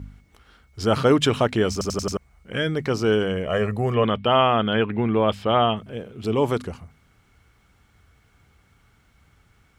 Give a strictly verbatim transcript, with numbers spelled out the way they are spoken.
זה אחריות שלך כיזם. אין כזה, הארגון לא נתן, הארגון לא עשה, זה לא עובד ככה.